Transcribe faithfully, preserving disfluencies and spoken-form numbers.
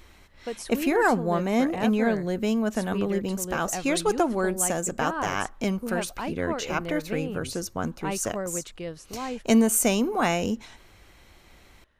If you're a woman and you're living with an unbelieving spouse, here's what the word says about that in First Peter chapter three, verses one through six. In the same way,